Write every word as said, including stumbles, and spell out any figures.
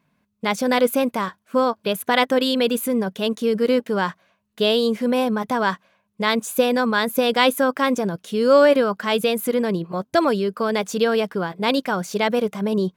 ナショナルセンター・フォー・レスパラトリー・メディスンの研究グループは、原因不明または難治性の慢性外傷患者の キューオーエル を改善するのに最も有効な治療薬は何かを調べるために、